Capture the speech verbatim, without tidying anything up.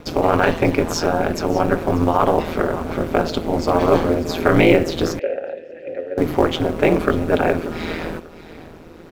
Well, and I think it's uh, it's a wonderful model for, for festivals all over. It's for me, it's just a, a really fortunate thing for me that I've